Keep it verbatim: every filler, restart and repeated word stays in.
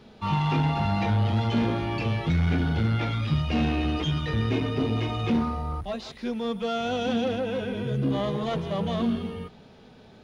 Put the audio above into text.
Aşkımı ben anlatamam,